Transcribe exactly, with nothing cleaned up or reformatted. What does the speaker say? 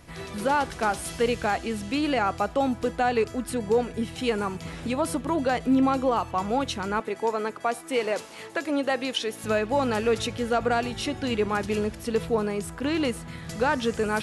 За отказ старика избили, а потом пытали утюгом и феном. Его супруга не могла помочь, она прикована к постели. Так и не добившись своего, налетчики забрали четыре мобильных телефона и скрылись. Гаджеты нашли